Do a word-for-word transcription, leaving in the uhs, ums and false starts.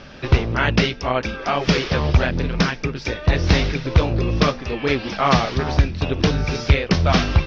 My day party, our way of rapping the mic, represent S A, cause we don't give a fuck the way we are. Represent to the fullest of ghetto thought.